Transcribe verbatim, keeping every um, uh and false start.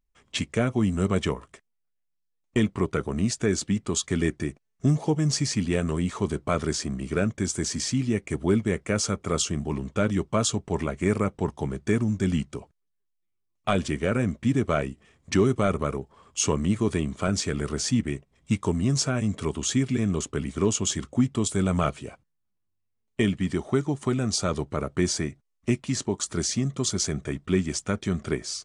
Chicago y Nueva York. El protagonista es Vito Schelete, un joven siciliano hijo de padres inmigrantes de Sicilia que vuelve a casa tras su involuntario paso por la guerra por cometer un delito. Al llegar a Empire Bay, Joe Bárbaro, su amigo de infancia, le recibe y comienza a introducirle en los peligrosos circuitos de la mafia. El videojuego fue lanzado para P C, Xbox trescientos sesenta y PlayStation tres.